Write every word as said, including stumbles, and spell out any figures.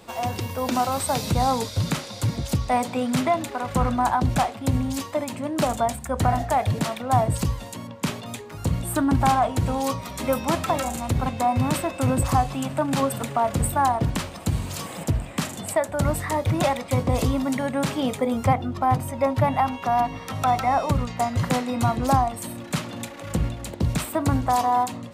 L itu merosot jauh. Setting dan performa Amka kini terjun bebas ke peringkat lima belas. Sementara itu, debut tayangan perdana Setulus Hati tembus empat besar. Setulus Hati R C T I menduduki peringkat empat sedangkan Amka pada urutan ke lima belas. Sementara